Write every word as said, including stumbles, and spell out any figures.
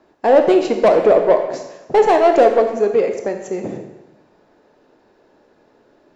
I don't think she bought Dropbox, because I know Dropbox is a bit expensive.